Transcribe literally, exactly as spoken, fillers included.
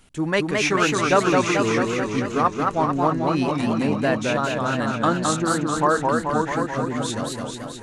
To make to assurance make doubly sure, he dropped upon one knee and made that shot on an unstirring heart and portrait of himself.